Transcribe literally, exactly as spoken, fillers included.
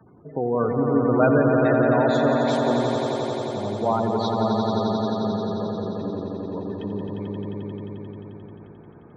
for Hebrews eleven, and then also explain uh, why this one